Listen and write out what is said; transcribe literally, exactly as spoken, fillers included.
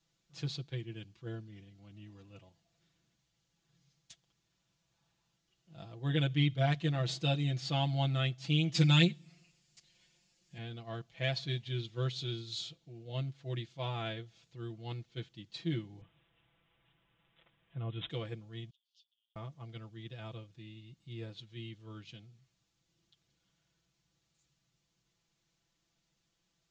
participated in prayer meeting when you were little. Uh, we're going to be back in our study in Psalm one nineteen tonight, and our passage is verses one forty-five through one fifty-two. And I'll just go ahead and read. Uh, I'm going to read out of the E S V version.